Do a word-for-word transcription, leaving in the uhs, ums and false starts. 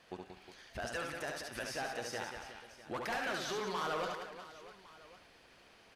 فأسئلة في الساعة التاسعة. وكان الظلم على وقت